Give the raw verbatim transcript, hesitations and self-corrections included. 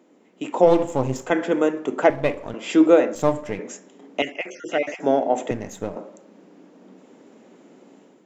He called for his countrymen to cut back on sugar and soft drinks and exercise more often as well.